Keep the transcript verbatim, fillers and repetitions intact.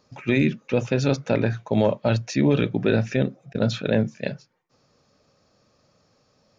incluir procesos tales como archivo, recuperación y transferencias.